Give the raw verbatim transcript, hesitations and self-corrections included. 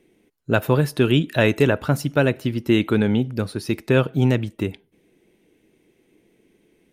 La foresterie a été la principale activité économique dans ce secteur inhabité.